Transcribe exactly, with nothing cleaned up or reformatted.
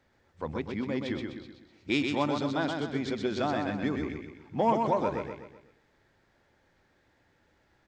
from which you may choose. Each one is a masterpiece of design and beauty, more quality.